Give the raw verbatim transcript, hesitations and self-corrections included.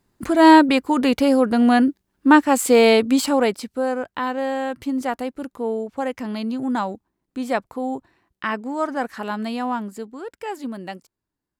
फोरा बेखौ दैथायहरदोंमोन, माखासे बिसावरायथिफोर आरो फिनजाथायफोरखौ फरायखांनायनि उनाव बिजाबखौ आगु अर्डार खालामनायाव आं जोबोद गाज्रि मोनदांथि।